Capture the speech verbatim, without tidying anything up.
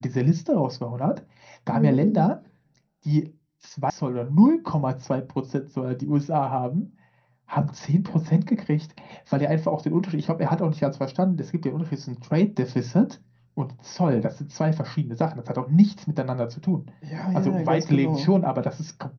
diese Liste rausgehauen hat, gab ja Länder, die zwei oder null Komma zwei Prozent sogar die U S A haben, haben zehn Prozent gekriegt, weil er einfach auch den Unterschied, ich glaube, er hat auch nicht ganz verstanden, es gibt den Unterschied zwischen Trade Deficit und Zoll, das sind zwei verschiedene Sachen, das hat auch nichts miteinander zu tun. Ja, also ja, weit gelegen genau. schon, aber das ist